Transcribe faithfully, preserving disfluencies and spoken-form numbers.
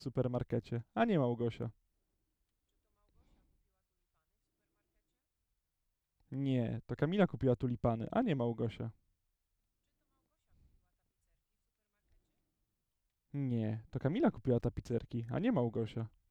w supermarkecie, a nie Małgosia. Nie, to Kamila kupiła tulipany, a nie Małgosia. Nie, to Kamila kupiła tapicerki, a nie Małgosia.